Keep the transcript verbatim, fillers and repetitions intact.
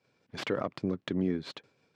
Mister Upton looked amused.